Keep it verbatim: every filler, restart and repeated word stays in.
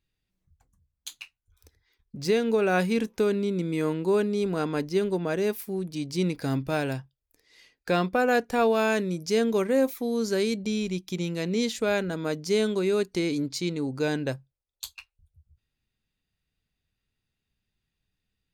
Jengo la Hilton ni miongoni mwa majengo marefu jijini Kampala. Kampala Tower ni jengo refu zaidi likilinganishwa na majengo yote nchini Uganda.